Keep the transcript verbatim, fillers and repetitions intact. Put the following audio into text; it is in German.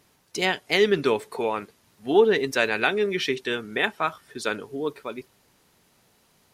Der Elmendorf-Korn wurde in seiner langen Geschichte mehrfach für seine hohe Qualität